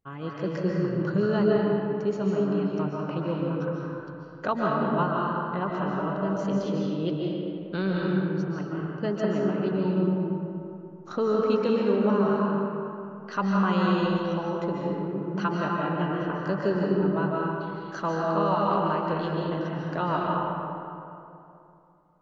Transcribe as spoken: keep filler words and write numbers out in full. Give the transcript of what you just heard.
ไอซ์ก็คือเหมือนเพื่อนที่สมัยเรียนตอนมัธยมอะค่ะก็เหมือนแบบว่าได้รับข่าวมาว่าเพื่อนเสียชีวิตอืมสมัยเพื่อนสมัยมัธยมคือพี่ก็ไม่รู้ว่าทำไมเขาถึงทำแบบนั้นกันนะคะก็คือเหมือนแบบว่าเขาก็ทำร้ายตัวเองนี่แหละค่ะก็